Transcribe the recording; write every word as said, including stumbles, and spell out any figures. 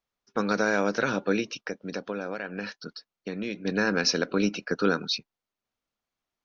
Pangad ajavad rahapoliitikat, mida pole varem nähtud, ja nüüd me näeme selle poliitika tulemusi.